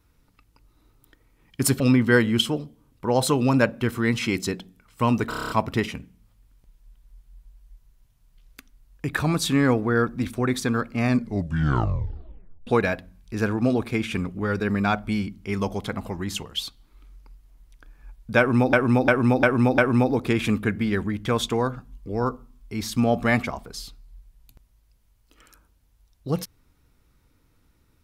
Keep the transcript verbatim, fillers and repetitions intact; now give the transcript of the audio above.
It's only very useful, but also one that differentiates it from the competition. A common scenario where the FortiExtender and O B M deployed at is at a remote location where there may not be a local technical resource. That remote, that remote, that remote, that remote, that remote location could be a retail store or a small branch office. Let's